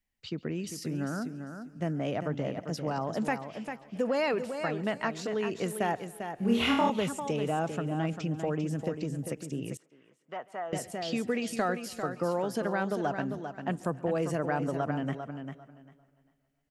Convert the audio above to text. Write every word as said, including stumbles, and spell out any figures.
puberty, puberty sooner, sooner than they ever did ever as did well. As in, well. Fact, in fact, the way I would frame it actually, actually is, that is that we have all this data from the nineteen forties and fifties and sixties that says, that says puberty, puberty starts, starts for girls, for girls at around eleven, eleven and for boys, and for at, around boys at around eleven and a half.